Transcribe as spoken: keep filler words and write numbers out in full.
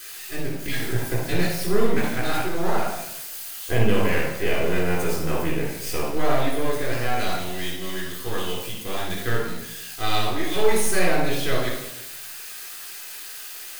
And the beard. And it threw me, I'm not gonna lie. And no hair, yeah, but then that doesn't help either, so. Well, you've always got a hat on when we, when we record, a little peek behind the curtain. Uh, we always say on this show, if